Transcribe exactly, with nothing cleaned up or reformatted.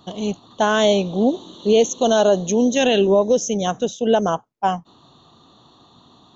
e Tae-gu riescono a raggiungere il luogo segnato sulla mappa.